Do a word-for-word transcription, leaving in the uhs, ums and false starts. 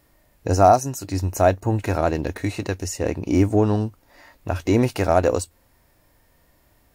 Wir saßen zu diesem Zeitpunkt gerade in der Küche der bisherigen Ehewohnung, nachdem ich gerade aus